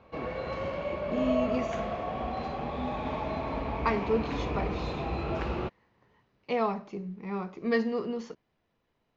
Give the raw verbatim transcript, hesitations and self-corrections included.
E isso... Ai, todos os peixes. É ótimo, é ótimo. Mas no, no,